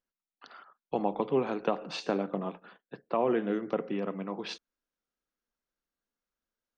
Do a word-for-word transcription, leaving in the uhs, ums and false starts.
Oma kodulehel teatas telekanal, et taoline ümberpiiramine ohustab